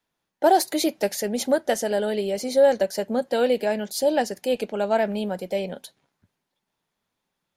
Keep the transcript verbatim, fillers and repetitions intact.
Pärast küsitakse, mis mõte sellel oli ja siis öeldakse, et mõte oligi ainult selles, et keegi pole varem niimoodi teinud.